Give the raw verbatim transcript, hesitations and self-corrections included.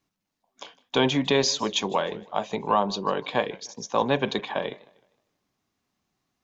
Don't you dare switch away. I think rhymes are ok, since they'll never decay.